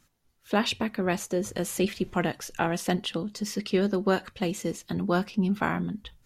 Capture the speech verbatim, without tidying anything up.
Flashback arresters as safety products are essential to secure the workplaces and working environment.